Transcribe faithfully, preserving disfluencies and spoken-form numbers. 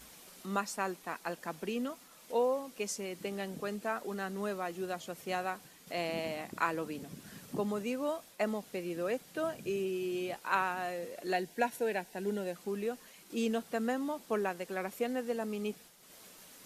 más alta al caprino o que se tenga en cuenta una nueva ayuda asociada eh, al ovino. Como digo, hemos pedido esto y a, la, el plazo era hasta el uno de julio y nos tememos por las declaraciones de la ministra